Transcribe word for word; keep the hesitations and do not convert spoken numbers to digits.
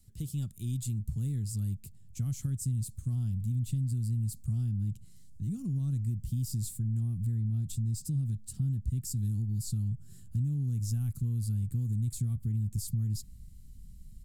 picking up aging players like Josh Hart's in his prime, DiVincenzo's in his prime. Like, they got a lot of good pieces for not very much, and they still have a ton of picks available. So I know, like, Zach Lowe's like, oh, the Knicks are operating like the smartest.